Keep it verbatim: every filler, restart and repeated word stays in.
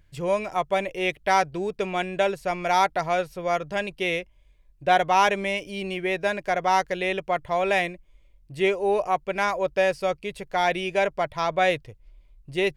Zhong अपन एकटा दूतमंडल सम्राट हर्षवर्धन के दरबारमे ई निवेदन करबाक लेल पठओलनि जे ओ अपना ओतयसँ किछु कारीगर पठाबथि जे